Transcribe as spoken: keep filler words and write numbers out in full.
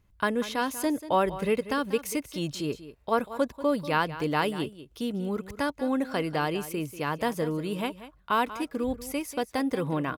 अनुशासन और दृढ़ता विकसित कीजिए और खुद को याद दिलाइए कि मूर्खतापूर्ण खरीदारी से ज़्यादा ज़रूरी है आर्थिक रूप से स्वतंत्र होना।